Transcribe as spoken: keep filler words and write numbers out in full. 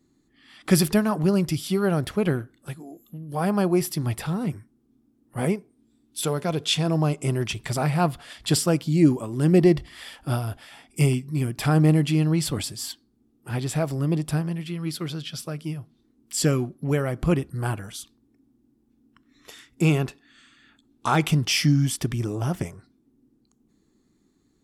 Because if they're not willing to hear it on Twitter, like, why am I wasting my time? Right? So I got to channel my energy because I have, just like you, a limited, uh, a, you know, time, energy, and resources. I just have limited time, energy, and resources just like you. So where I put it matters. And I can choose to be loving.